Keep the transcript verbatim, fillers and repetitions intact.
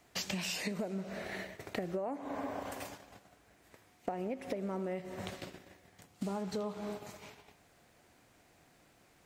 Straszyłem tego. Fajnie, tutaj mamy bardzo